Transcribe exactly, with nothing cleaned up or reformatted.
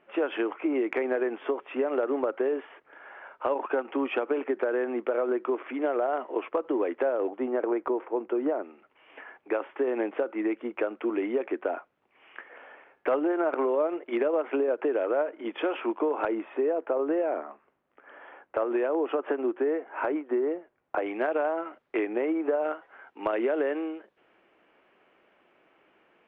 Txea, seurki, ekainaren sortzian larun batez, haurkantu txapelketaren iparraldeko finala ospatu baita Urdinarbeko frontoian, gazteen entzat ireki kantu lehiaketa. Taldeen arloan irabazle atera da Itsasuko Haizea taldea. Talde hau osatzen dute Haide, Ainara, Eneida, Maialen,